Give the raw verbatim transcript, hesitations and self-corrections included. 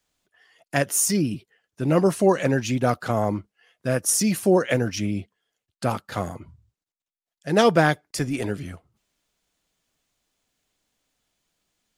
at C, the number four energy dot com. That's C four energy dot com. And now back to the interview.